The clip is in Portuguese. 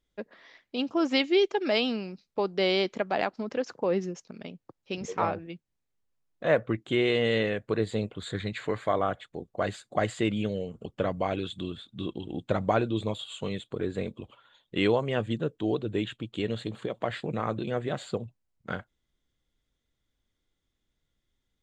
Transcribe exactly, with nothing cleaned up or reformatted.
Inclusive também poder trabalhar com outras coisas também. Quem Legal. sabe? É, porque, por exemplo, se a gente for falar, tipo, quais, quais seriam os trabalhos dos, do, o trabalho dos nossos sonhos, por exemplo, eu, a minha vida toda, desde pequeno, eu sempre fui apaixonado em aviação, né?